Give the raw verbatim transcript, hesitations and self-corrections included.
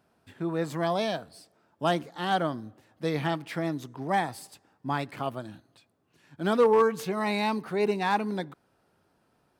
who Israel is. Like Adam, they have transgressed my covenant. In other words, here I am creating Adam and